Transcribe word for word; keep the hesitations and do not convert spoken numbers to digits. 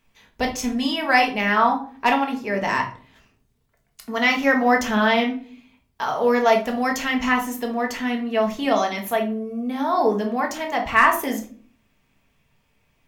But to me right now, I don't want to hear that. When I hear more time, or like the more time passes, the more time you'll heal. And it's like, no, the more time that passes,